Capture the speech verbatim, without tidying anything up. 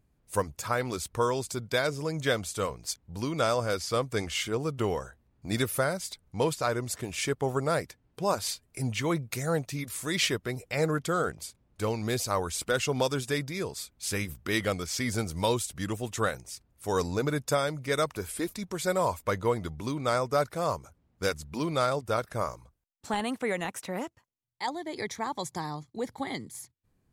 From timeless pearls to dazzling gemstones, Blue Nile has something she'll adore. Need it fast? Most items can ship overnight. Plus, enjoy guaranteed free shipping and returns. Don't miss our special Mother's Day deals. Save big on the season's most beautiful trends. For a limited time, get up to fifty percent off by going to Blue Nile dot com. That's Blue Nile dot com. Planning for your next trip? Elevate your travel style with Quince.